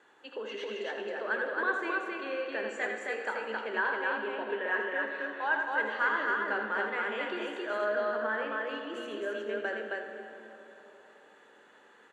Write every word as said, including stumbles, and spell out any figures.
की कोशिश की जा रही है। तो अनुपमा सिंह के कंसेप्ट से काफी खिलाफ है ये पॉपुलर एक्टर और फिलहाल उनका मानना है कि हमारे टीवी सीरियल्स में बड़े बड़े